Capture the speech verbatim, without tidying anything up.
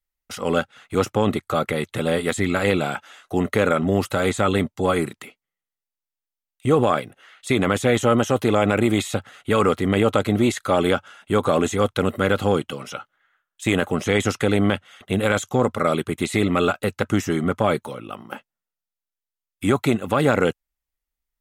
ole, jos pontikkaa keittelee ja sillä elää, kun kerran muusta ei saa limppua irti. Jo vain, siinä me seisoimme sotilaina rivissä ja odotimme jotakin viskaalia, joka olisi ottanut meidät hoitoonsa. Siinä kun seisoskelimme, niin eräs korporaali piti silmällä, että pysyimme paikoillamme. Jokin vajarö